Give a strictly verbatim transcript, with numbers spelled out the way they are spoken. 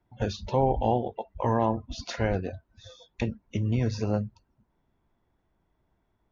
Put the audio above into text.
Has toured all around Australia and in New Zealand.